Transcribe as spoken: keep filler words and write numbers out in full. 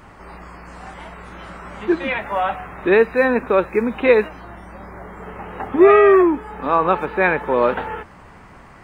She's Santa Claus. There's Santa Claus. Give him a kiss. Woo! Well, enough of Santa Claus.